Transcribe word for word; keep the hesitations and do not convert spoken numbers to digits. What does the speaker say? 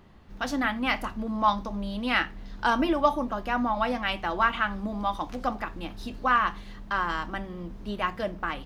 เพราะฉะนั้นเนี่ยจากมุมมองตรงนี้เนี่ยไม่รู้ว่าคุณกอแก้วมองว่ายังไงแต่ว่าทางมุมมองของผู้กำกับเนี่ยคิดว่ามันดีด้าเกินไป